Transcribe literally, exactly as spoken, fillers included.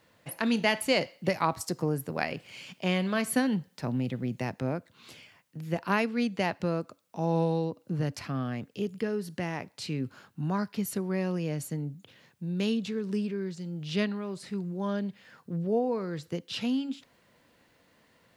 I mean, that's it. The obstacle is the way. And my son told me to read that book. The, I read that book all the time. It goes back to Marcus Aurelius and major leaders and generals who won wars that changed